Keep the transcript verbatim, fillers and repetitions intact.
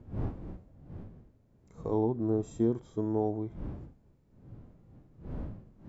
холодное сердце новый